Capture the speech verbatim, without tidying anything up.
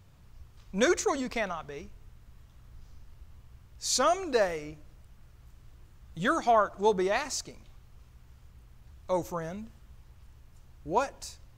Neutral you cannot be. Someday, your heart will be asking, oh friend, what